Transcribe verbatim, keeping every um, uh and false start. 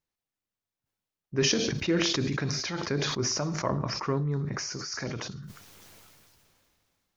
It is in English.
The ship appeared to be constructed with some form of chromium exoskeleton.